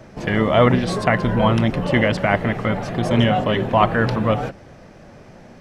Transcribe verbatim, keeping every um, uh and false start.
Two, I would have just attacked with one and then kept two guys back and equipped, because then you have like blocker for both.